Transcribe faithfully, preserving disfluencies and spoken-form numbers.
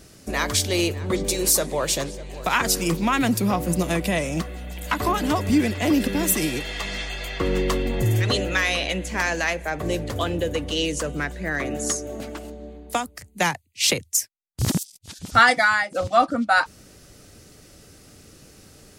And actually reduce abortion. But actually, if my mental health is not okay, I can't help you in any capacity. I mean, my entire life I've lived under the gaze of my parents. Fuck that shit. Hi guys, and welcome back